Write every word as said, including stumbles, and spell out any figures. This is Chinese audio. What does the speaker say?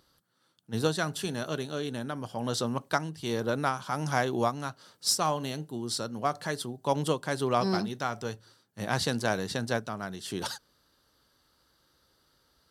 你说像去年二零二一年那么红的什么钢铁人啊、航海王啊、少年股神，我要开除工作、开除老板一大堆。哎、嗯，啊，现在呢？现在到哪里去了？